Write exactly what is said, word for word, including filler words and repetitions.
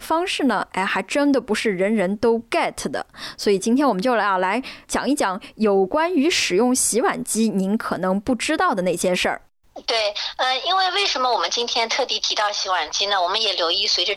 方式呢，哎，还真的不是人人都 get 的。所以今天我们就来啊来讲一讲有关于使用洗碗机您可能不知道的那些事儿。对，呃，因为为什么我们今天特地提到洗碗机呢？我们也留意，随着